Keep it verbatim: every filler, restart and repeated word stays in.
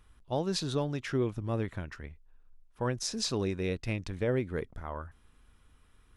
All this is only true of the mother country, for in Sicily they attained to very great power.